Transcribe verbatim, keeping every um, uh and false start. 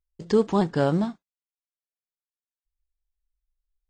point com